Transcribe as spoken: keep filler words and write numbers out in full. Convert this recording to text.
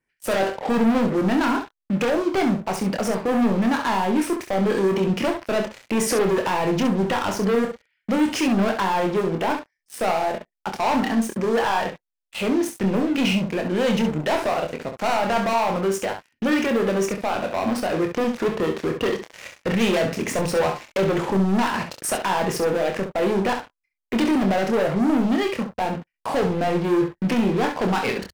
För att hormonerna, de dämpas inte. Alltså hormonerna är ju fortfarande i din kropp för att det är så vi är gjorda. Alltså vi, vi kvinnor är gjorda för att ha mens. Vi är hemskt nog egentligen. Vi är gjorda för att vi kan föda barn och vi ska bli gravida, vi ska föda barn och så här, repeat, repeat, repeat. Rent liksom så evolutionärt så är det så våra kroppar är gjorda. Vilket innebär att våra hormoner i kroppen kommer ju vilja komma ut.